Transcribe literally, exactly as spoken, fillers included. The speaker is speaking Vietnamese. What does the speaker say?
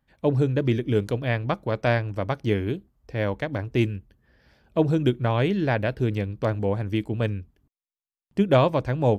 Ông Hưng đã bị lực lượng công an bắt quả tang và bắt giữ, theo các bản tin. Ông Hưng được nói là đã thừa nhận toàn bộ hành vi của mình. Trước đó vào tháng một,